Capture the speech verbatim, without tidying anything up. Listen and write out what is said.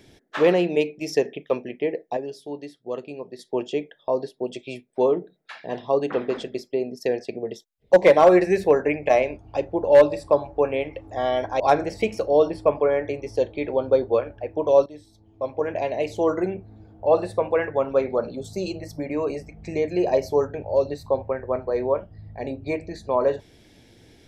When I make this circuit completed, I will show this working of this project, how this project is work and how the temperature display in the seven segment display. Okay, now it is this soldering time. I put all this component and I, I mean this fix all this component in the circuit one by one. I put all this component and I soldering all this component one by one. You see in this video is the clearly I soldering all this component one by one, and you get this knowledge.